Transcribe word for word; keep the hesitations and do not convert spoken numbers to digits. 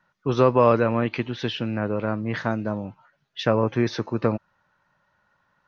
روزا با آدمایی که دوستشون ندارم میخندم و شبا توی سکوتم